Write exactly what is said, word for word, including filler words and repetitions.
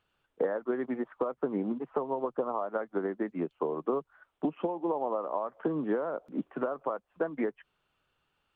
Eğer böyle bir risk varsa niye Milli Savunma Bakanı hala görevde diye sordu. Bu sorgulamalar artınca iktidar partisinden bir açık